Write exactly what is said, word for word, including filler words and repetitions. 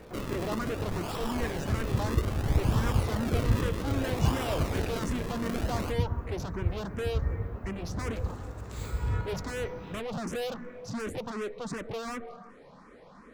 El programa de protección y bienestar animal que tiene absolutamente silenciado. Hay que decir también un dato que se convierte en histórico. Es que vamos a hacer, si este proyecto se aprueba,